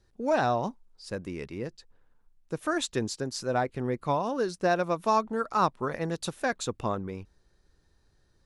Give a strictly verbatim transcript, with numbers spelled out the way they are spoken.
Well, said the idiot, the first instance that I can recall is that of a Wagner opera and its effects upon me.